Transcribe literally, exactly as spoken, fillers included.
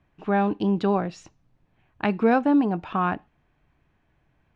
grown indoors. I grow them in a pot.